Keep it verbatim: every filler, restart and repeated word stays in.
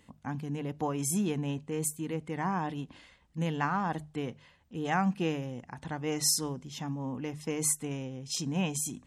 anche nelle poesie, nei testi letterari, nell'arte e anche attraverso, diciamo, le feste cinesi.